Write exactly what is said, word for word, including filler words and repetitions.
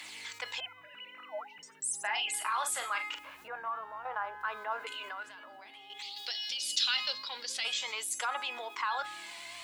The people who hold you to the space. Alison, like, you're not alone. I, I know that you know that already. But this type of conversation is going to be more palatable.